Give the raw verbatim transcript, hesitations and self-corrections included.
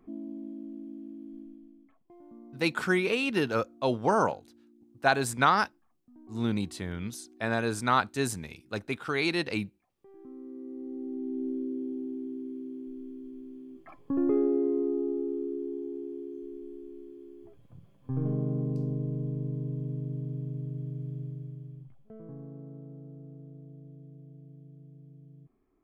they created a, a world that is not Looney Tunes and that is not Disney. Like, they created a